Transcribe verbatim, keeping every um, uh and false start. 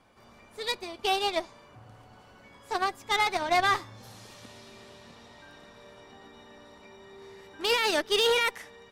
全て受け入れる。その力で俺は未来を切り開く。